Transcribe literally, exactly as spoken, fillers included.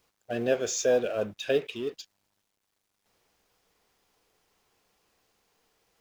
I never said I'd take it.